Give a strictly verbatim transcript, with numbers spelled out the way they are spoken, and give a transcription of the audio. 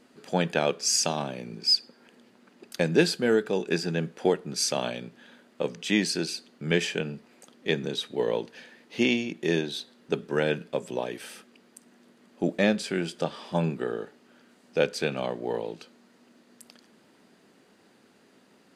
point out signs. And this miracle is an important sign of Jesus' mission in this world. He is the bread of life, who answers the hunger that's in our world.